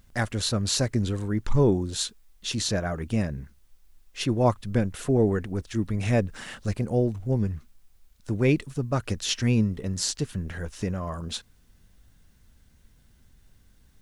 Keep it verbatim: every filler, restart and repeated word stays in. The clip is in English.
After some seconds of repose, she set out again. She walked bent forward with drooping head, like an old woman. The weight of the bucket strained and stiffened her thin arms.